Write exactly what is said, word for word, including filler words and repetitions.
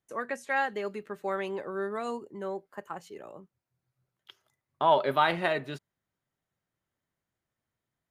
Orchestra. They will be performing Ruro no Katashiro. Oh, if I had just